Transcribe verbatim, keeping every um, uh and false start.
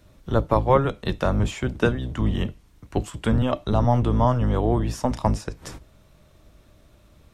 La parole est à Monsieur David Douillet, pour soutenir l'amendement numéro huit cent trente-sept.